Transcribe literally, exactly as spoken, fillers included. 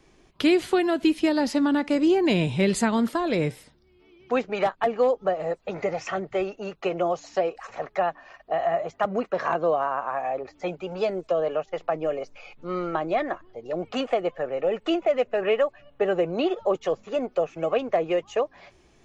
¿Qué fue noticia la semana que viene, Elsa González? Pues mira, algo eh, interesante y, y que nos eh, acerca, eh, está muy pegado al sentimiento de los españoles. Mañana sería un quince de febrero, el quince de febrero, pero de mil ochocientos noventa y ocho,